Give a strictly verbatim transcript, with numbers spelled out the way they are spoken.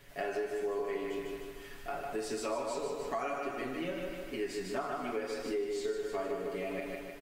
as a flow agent. Uh, this is also a product of India. It is not U S D A certified organic.